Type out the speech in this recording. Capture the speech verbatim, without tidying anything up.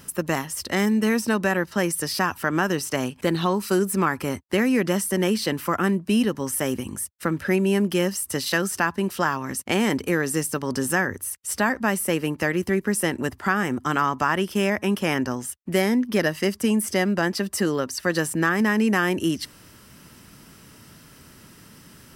It's the best, and there's no better place to shop for Mother's Day than Whole Foods Market. They're your destination for unbeatable savings, from premium gifts to show-stopping flowers and irresistible desserts. Start by saving thirty-three percent with Prime on all body care and candles. Then get a fifteen-stem bunch of tulips for just nine ninety-nine each.